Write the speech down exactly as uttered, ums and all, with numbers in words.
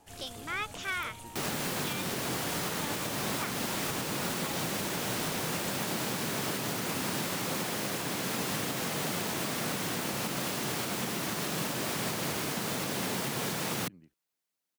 เก่งมากค่ะ